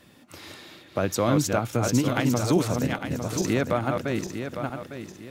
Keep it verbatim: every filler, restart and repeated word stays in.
Weil sonst darf das nicht einfach so verwenden. Das Ehepaar hat